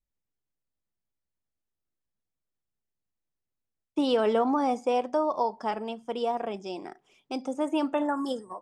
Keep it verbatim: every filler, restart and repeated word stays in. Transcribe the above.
Sí, o lomo de cerdo o carne fría rellena. Entonces siempre es lo mismo.